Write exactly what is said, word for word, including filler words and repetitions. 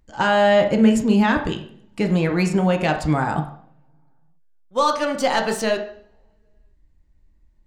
Uh, it makes me happy. Gives me a reason to wake up tomorrow. Welcome to episode...